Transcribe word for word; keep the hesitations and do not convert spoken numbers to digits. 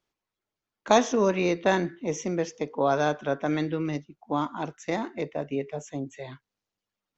Kasu horietan ezinbestekoa da tratamendu medikua hartzea eta dieta zaintzea.